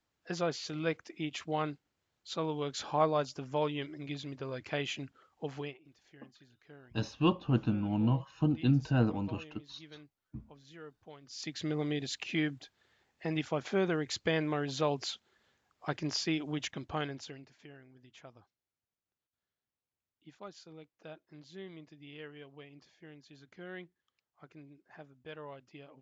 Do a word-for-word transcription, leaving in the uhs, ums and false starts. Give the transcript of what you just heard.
As I select each one, SOLIDWORKS highlights the volume and gives me the location of where interference is occurring. Es wird heute nur noch von Intel unterstützt. Of zero point six millimeters cubed, and if I further expand my results, I can see which components are interfering with each other. If I select that and zoom into the area where interference is occurring, I can have a better idea of